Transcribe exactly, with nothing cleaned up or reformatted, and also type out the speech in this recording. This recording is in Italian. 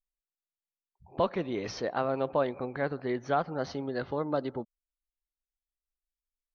Poche di esse avranno poi in concreto utilizzato una simile forma di pubblicazione.